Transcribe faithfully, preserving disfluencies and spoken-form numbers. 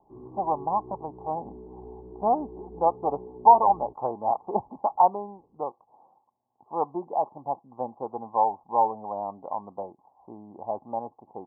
So remarkably clean. Joe's got, got a spot on that cream outfit. I mean, look, for a big action-packed adventure that involves rolling around on the beach, she has managed to keep